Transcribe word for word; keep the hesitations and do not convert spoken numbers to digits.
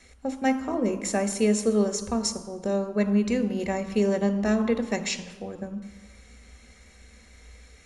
Of my colleagues I see as little as possible, though when we do meet I feel an unbounded affection for them.